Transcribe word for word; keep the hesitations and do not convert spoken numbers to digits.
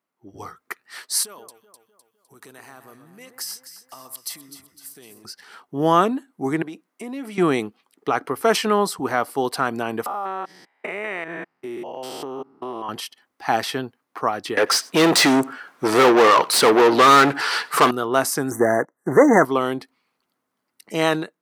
work. So we're going to have a mix of two things. One, we're going to be interviewing Black professionals who have full-time nine to five and also launched passion projects into the world. So we'll learn from the lessons that they have learned and